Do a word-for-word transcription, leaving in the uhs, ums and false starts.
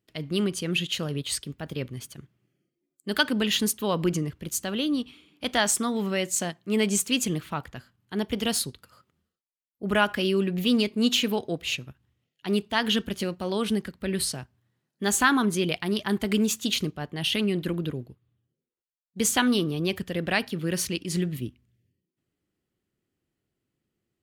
одним и тем же человеческим потребностям. Но, как и большинство обыденных представлений, это основывается не на действительных фактах, а на предрассудках. У брака и у любви нет ничего общего. Они так же противоположны, как полюса. На самом деле они антагонистичны по отношению друг к другу. Без сомнения, некоторые браки выросли из любви.